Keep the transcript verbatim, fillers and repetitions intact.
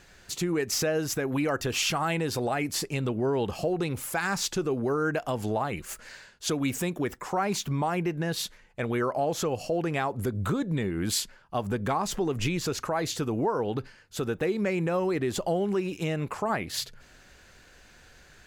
two, it says that we are to shine as lights in the world, holding fast to the word of life. So we think with Christ-mindedness, and we are also holding out the good news of the gospel of Jesus Christ to the world so that they may know it is only in Christ.